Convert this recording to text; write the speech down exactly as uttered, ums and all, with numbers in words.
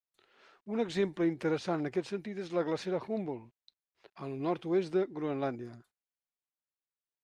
Un exemple interessant en aquest sentit és la glacera Humboldt, al nord-oest de Groenlàndia.